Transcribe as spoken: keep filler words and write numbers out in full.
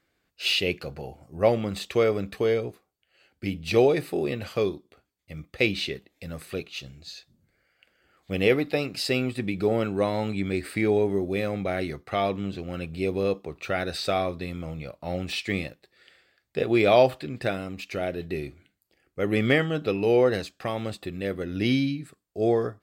unshakable. Romans twelve and twelve. Be joyful in hope and patient in afflictions. When everything seems to be going wrong, you may feel overwhelmed by your problems and want to give up or try to solve them on your own strength, that we oftentimes try to do. But remember, the Lord has promised to never leave or